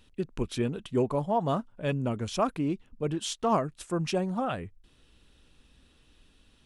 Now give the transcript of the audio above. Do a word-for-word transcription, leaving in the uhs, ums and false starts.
It puts in at Yokohama and Nagasaki, but it starts from Shanghai.